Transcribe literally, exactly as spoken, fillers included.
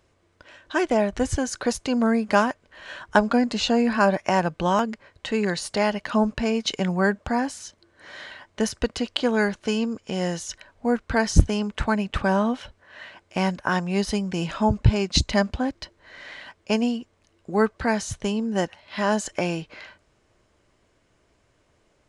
Hi there, this is Christy Marie Gott. I'm going to show you how to add a blog to your static homepage in WordPress. This particular theme is WordPress Theme twenty twelve, and I'm using the homepage template. Any WordPress theme that has a